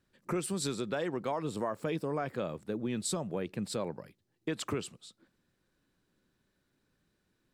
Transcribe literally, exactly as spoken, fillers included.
Christmas is a day, regardless of our faith or lack of, that we in some way can celebrate. It's Christmas.